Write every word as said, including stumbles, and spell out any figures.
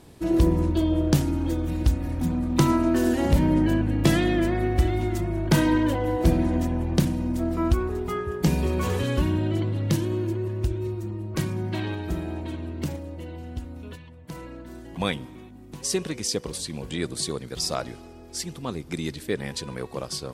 Mãe, sempre que se aproxima o dia do seu aniversário, sinto uma alegria diferente no meu coração.